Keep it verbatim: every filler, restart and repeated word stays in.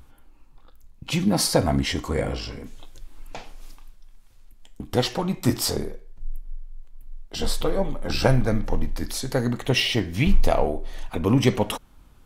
Dziwna scena mi się kojarzy. Też politycy, że stoją rzędem politycy, tak jakby ktoś się witał, albo ludzie podchodzą.